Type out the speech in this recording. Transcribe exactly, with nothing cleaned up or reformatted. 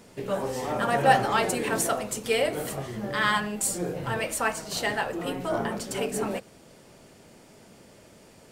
And I've learned that I do have something to give, and I'm excited to share that with people and to take something